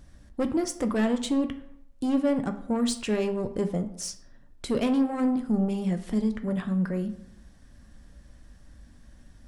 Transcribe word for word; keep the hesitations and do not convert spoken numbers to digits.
Witness the gratitude even a poor stray will evince to anyone who may have fed it when hungry.